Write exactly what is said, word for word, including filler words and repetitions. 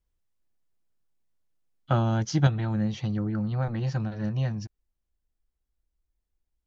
呃，基本没有人选游泳，因为没什么人练着。